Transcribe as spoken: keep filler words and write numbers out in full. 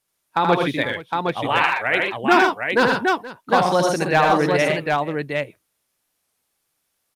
How much do you think? How much? A lot, right? A lot, right? No, no, no. Costs less than a dollar a day. Less than a dollar a day.